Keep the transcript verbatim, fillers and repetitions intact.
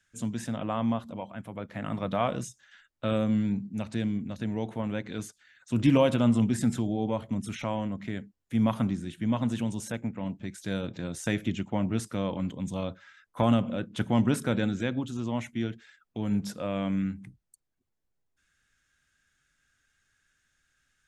so ein bisschen Alarm macht, aber auch einfach, weil kein anderer da ist, ähm, nachdem, nachdem Rogue One weg ist. So die Leute dann so ein bisschen zu beobachten und zu schauen, okay, wie machen die sich? Wie machen sich unsere Second-Round-Picks, der, der Safety Jaquan Brisker und unser Corner, äh, Jaquan Brisker, der eine sehr gute Saison spielt und ähm,